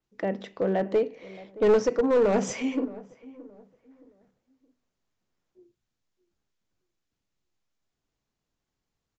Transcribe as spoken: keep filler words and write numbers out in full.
chocolate. Yo no sé cómo lo hacen.